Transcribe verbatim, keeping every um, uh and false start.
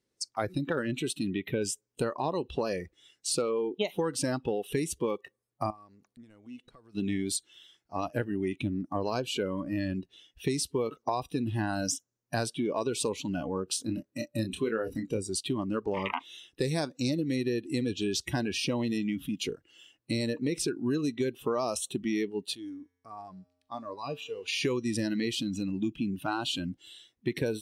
I think are interesting because they're autoplay. So, yeah. for example, Facebook, um, you know, we cover the news uh, every week in our live show, and Facebook often has, as do other social networks, and, and Twitter, I think, does this too on their blog. They have animated images kind of showing a new feature. And it makes it really good for us to be able to, um, on our live show, show these animations in a looping fashion, because